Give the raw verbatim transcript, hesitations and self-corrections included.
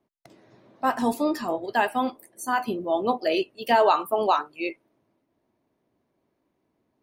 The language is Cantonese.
八號風球好大風，沙田黃屋里依家橫風橫雨